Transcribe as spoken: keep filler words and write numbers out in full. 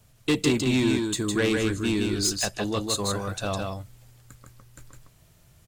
It debuted to rave reviews at the Luxor Hotel.